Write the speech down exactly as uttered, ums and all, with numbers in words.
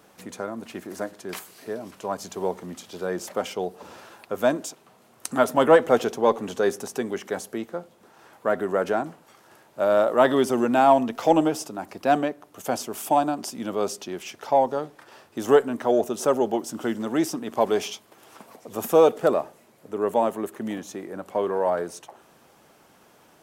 Matthew Taylor, I'm the Chief Executive here. I'm delighted to welcome you to today's special event. Now, it's my great pleasure to welcome today's distinguished guest speaker, Raghu Rajan. Uh, Raghu is a renowned economist and academic, professor of finance at the University of Chicago. He's written and co-authored several books, including the recently published The Third Pillar, The Revival of Community in a Polarized